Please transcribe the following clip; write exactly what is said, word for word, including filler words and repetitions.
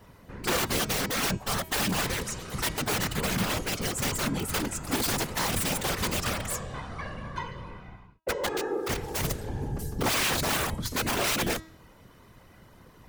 To avoid the ban of time orders, click the button to learn more details and only some exclusions apply. See store for details.